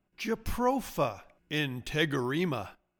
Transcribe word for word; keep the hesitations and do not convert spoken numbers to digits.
Japropha integerrima.